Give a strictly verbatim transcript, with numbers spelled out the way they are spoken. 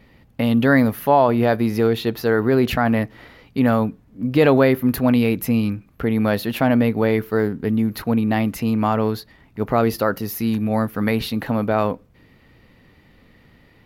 And during the fall, you have these dealerships that are really trying to, you know, get away from twenty eighteen, pretty much. They're trying to make way for the new twenty nineteen models. You'll probably start to see more information come about